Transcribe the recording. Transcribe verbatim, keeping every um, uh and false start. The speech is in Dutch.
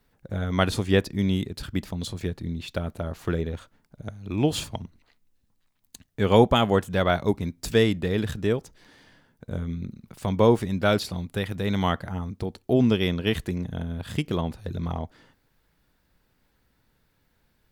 Uh, maar de Sovjet-Unie, het gebied van de Sovjet-Unie staat daar volledig uh, los van. Europa wordt daarbij ook in twee delen gedeeld. Um, van boven in Duitsland tegen Denemarken aan tot onderin richting uh, Griekenland helemaal.